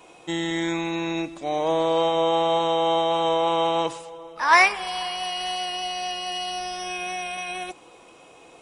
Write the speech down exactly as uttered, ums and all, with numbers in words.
قاف